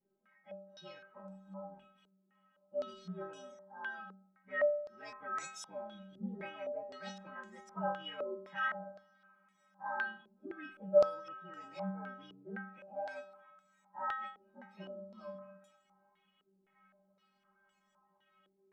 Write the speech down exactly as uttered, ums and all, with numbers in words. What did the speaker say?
a tearful moment. The healing of the resurrection, healing and resurrection of the twelve-year-old child. Um, two weeks ago, if you remember, we looked at uh, a teaching moment.